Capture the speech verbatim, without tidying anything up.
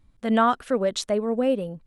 the knock for which they were waiting.